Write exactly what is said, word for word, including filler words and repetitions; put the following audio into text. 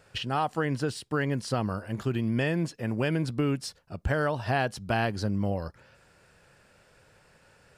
Offerings this spring and summer, including men's and women's boots, apparel, hats, bags, and more.